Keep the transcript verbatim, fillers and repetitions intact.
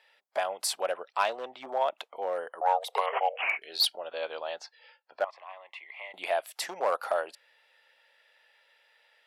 bounce whatever island you want, or a rogue's bandage is one of the other lands. But bounce an island to your hand, you have two more cards.